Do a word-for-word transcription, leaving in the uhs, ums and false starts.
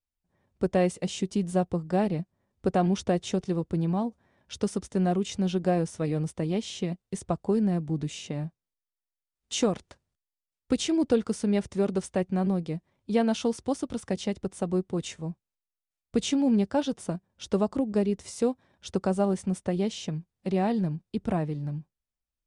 пытаясь ощутить запах гари, потому что отчетливо понимал, что собственноручно сжигаю свое настоящее и спокойное будущее. Черт! Почему, только сумев твердо встать на ноги, я нашел способ раскачать под собой почву? Почему мне кажется, что вокруг горит все, что казалось настоящим, реальным и правильным?